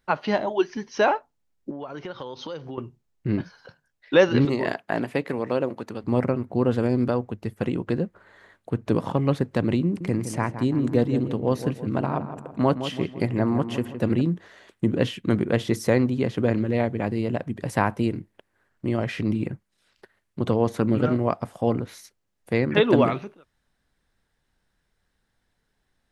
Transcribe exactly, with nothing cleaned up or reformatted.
العب فيها اول تلت ساعه، وبعد كده خلاص واقف جون. مم. لازق في لاني الجون. انا فاكر والله لما كنت بتمرن كوره زمان بقى وكنت في فريق وكده، كنت بخلص التمرين كان ساعتين جري متواصل في الملعب. ماتش احنا ماتش في التمرين مبيبقاش ما بيبقاش تسعين دقيقة شبه الملاعب العادية، لا بيبقى ساعتين، مية وعشرين دقيقة متواصل من غير ما لا، نوقف خالص. فاهم حلو على التمرين؟ فكره.